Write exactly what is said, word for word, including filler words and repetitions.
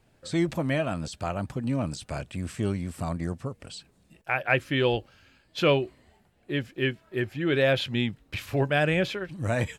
So you put Matt on the spot. I'm putting you on the spot. Do you feel you found your purpose? I, I feel so. If if if you had asked me before Matt answered, right,